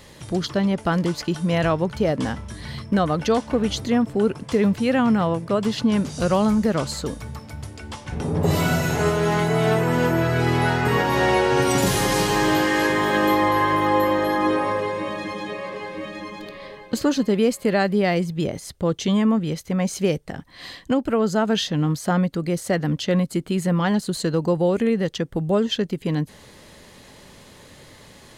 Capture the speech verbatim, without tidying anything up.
puštanje pandemskih mjera ovog tjedna. Novak Đoković triumfirao na ovogodišnjem Roland Garrosu. Slušate vijesti radija S B S. Počinjemo vijestima iz svijeta. Na upravo završenom samitu G sedam čelnici tih zemalja su se dogovorili da će poboljšati financiranje